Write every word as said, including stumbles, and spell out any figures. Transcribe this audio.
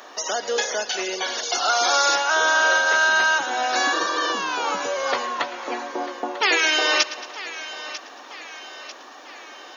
Sadosa clean. Ah.